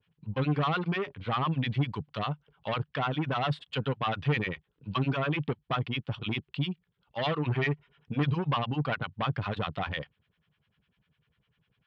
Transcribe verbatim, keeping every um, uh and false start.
بنگال میں رام ندھی گپتا اور کالیداس چٹوپادھے نے بنگالی ٹپا کی تخلیق کی اور انہیں ندھو بابو کا ٹپا کہا جاتا ہے۔